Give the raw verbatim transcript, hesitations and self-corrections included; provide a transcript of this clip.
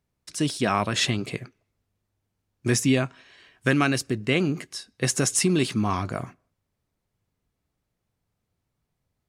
fünfzig Jahre schenke. Wisst ihr, wenn man es bedenkt, ist das ziemlich mager.